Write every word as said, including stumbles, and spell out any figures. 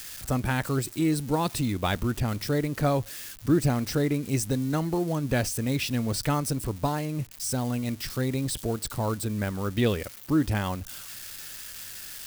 Locked On Packers is brought to you by Brewtown Trading Co. Brewtown Trading is the number one destination in Wisconsin for buying, selling, and trading sports cards and memorabilia. Brewtown.